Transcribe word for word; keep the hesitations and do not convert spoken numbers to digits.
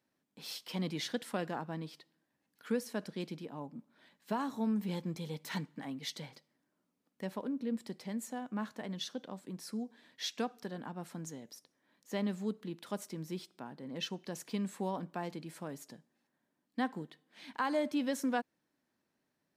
Ich kenne die Schrittfolge aber nicht. Chris verdrehte die Augen. Warum werden Dilettanten eingestellt? Der verunglimpfte Tänzer machte einen Schritt auf ihn zu, stoppte dann aber von selbst. Seine Wut blieb trotzdem sichtbar, denn er schob das Kinn vor und ballte die Fäuste. Na gut, alle, die wissen, was